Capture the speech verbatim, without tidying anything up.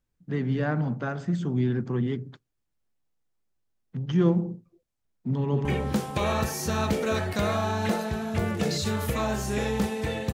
debía anotarse y subir el proyecto. Yo no lo puedo. Passa pra cá, deixa eu fazer.